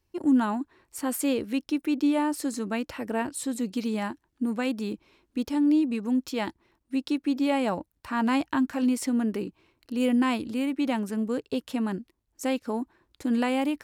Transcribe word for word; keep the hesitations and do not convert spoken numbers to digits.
उनाव सासे विकिपीडिया सुजुबाय थाग्रा सुजुगिरिया नुबाय दि बिथांनि बिबुंथिआ विकिपीडियायाव थानाय आंखालनि सोमोन्दै लिरनाय लिरबिदांजोंबो एखेमोन, जायखौ थुनलाइयारि